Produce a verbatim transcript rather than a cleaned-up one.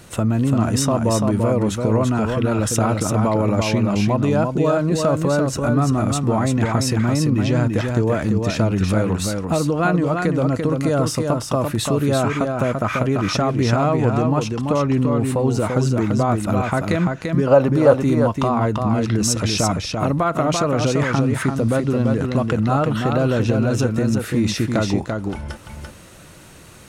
ثمانين إصابة بفيروس كورونا خلال الساعات الأربع والعشرين الماضية، ونيو ساوث ويلز أمام أسبوعين حاسمين لجهة احتواء انتشار الفيروس. أردوغان يؤكد أن تركيا ستبقى في سوريا حتى تحرير شعبها، ودمشق تعلن فوز حزب البعث الحاكم بغالبية مقاعد مجلس الشعب. أربعة عشر جريحا في تبادل لإطلاق النار خلال جنازة في شيكاغو.